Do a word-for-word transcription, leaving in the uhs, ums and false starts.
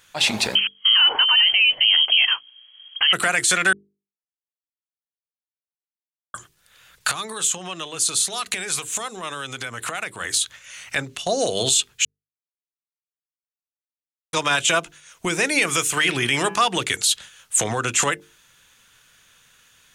Washington. Democratic Senator Congresswoman Elissa Slotkin is the frontrunner in the Democratic race, and polls will match up with any of the three leading Republicans. Former Detroit